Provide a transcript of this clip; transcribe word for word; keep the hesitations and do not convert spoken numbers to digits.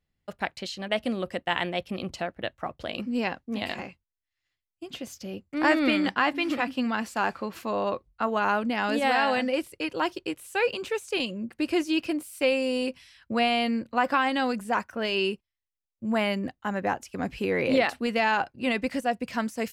of practitioner, they can look at that and they can interpret it properly. Yeah. Yeah. Okay. Interesting. Mm. I've been I've been tracking my cycle for a while now as yeah. well, and it's it like it's so interesting because you can see when, like, I know exactly when I'm about to get my period yeah. without, you know, because I've become so